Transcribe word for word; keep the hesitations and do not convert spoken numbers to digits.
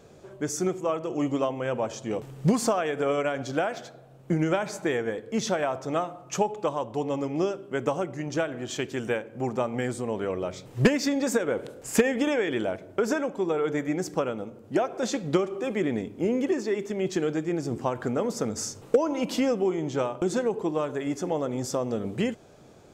ve sınıflarda uygulanmaya başlıyor. Bu sayede öğrenciler üniversiteye ve iş hayatına çok daha donanımlı ve daha güncel bir şekilde buradan mezun oluyorlar. Beşinci sebep, sevgili veliler, özel okullara ödediğiniz paranın yaklaşık dörtte birini İngilizce eğitimi için ödediğinizin farkında mısınız? on iki yıl boyunca özel okullarda eğitim alan insanların bir